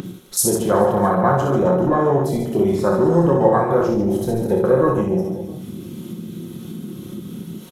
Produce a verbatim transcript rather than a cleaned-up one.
Svedčia o tom aj manželia Dulajovci, ktorí sa dlhodobo angažujú v Centre pre rodinu.